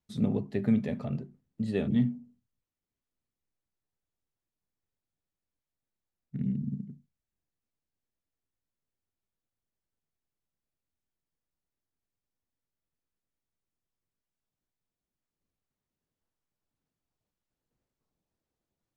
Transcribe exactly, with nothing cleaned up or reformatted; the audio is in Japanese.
登っていくみたいな感じだよね。うん。